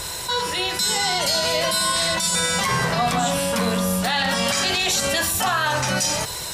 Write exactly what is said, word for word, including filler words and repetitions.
Viver com a força deste fado.